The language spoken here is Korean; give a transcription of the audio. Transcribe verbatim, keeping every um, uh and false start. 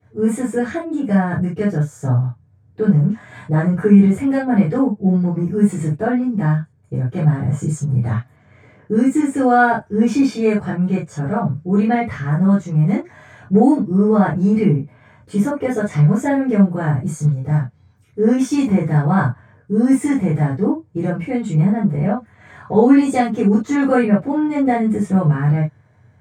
으스스 한기가 느껴졌어. 또는 나는 그 일을 생각만 해도 온몸이 으스스 떨린다. 이렇게 말할 수 있습니다. 으스스와 으시시의 관계처럼 우리말 단어 중에는 모음 으와 이를 뒤섞여서 잘못 사는 경우가 있습니다. 으시되다와 으스되다도 이런 표현 중에 하나인데요. 어울리지 않게 우쭐거리며 뽐낸다는 뜻으로 말할